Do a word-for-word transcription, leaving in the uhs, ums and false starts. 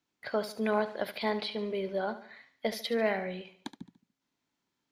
Coast north of Cantumbeala Estuary.